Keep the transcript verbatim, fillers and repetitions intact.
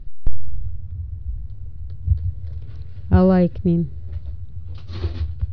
I like me.